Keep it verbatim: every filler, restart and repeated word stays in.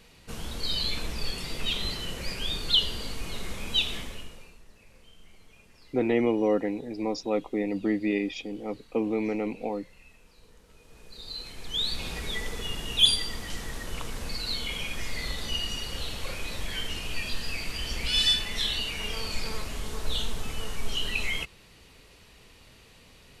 The name of Lorden is most likely an abbreviation of aluminum ore.